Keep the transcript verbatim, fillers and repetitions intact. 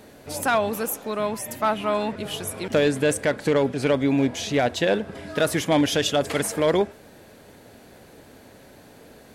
Całą, ze skórą, z twarzą i wszystkim. To jest deska, którą zrobił mój przyjaciel. Teraz już mamy sześć lat First Flooru.